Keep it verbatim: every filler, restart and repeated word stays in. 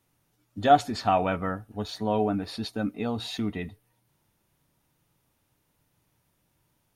Justice, however, was slow and the system ill-suited.